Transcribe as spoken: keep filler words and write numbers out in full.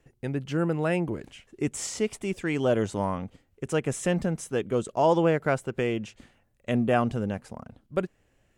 in the German language. It's sixty-three letters long. It's like a sentence that goes all the way across the page and down to the next line. But